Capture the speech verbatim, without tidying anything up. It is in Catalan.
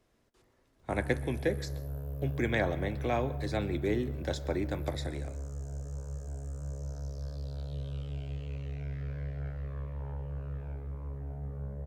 En aquest context, un primer element clau és el nivell d'esperit empresarial.